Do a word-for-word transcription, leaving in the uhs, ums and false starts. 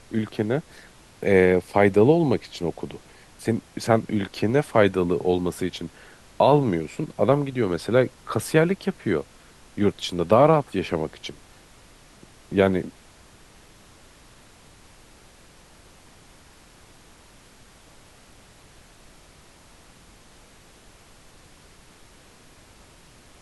ülkene e, faydalı olmak için okudu. Sen, sen ülkene faydalı olması için almıyorsun. Adam gidiyor mesela kasiyerlik yapıyor yurt dışında daha rahat yaşamak için. Yani